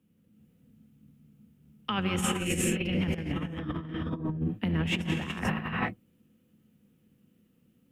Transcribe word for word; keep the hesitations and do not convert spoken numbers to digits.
Obviously, they didn't have their mom home, and now she's back.